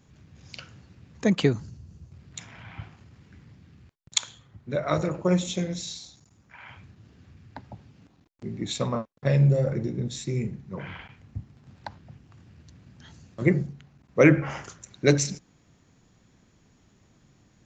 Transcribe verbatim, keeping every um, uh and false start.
Thank you. The other questions? Maybe some hand I didn't see. No. Okay. Well, let's